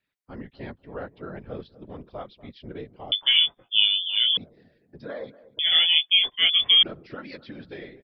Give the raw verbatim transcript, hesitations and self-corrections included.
I'm your camp director and host of the One Clap Speech and Debate podcast. And today, of Trivia Tuesday.